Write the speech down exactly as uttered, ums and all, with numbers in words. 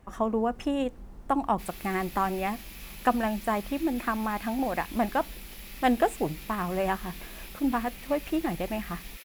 เขารู้ว่าพี่ต้องออกจากงานตอนนี้กำลังใจที่มันทำมาทั้งหมดอ่ะมันก็มันก็สูญเปล่าเลยอะค่ะคุณบาสช่วยพี่หน่อยได้ไหมคะ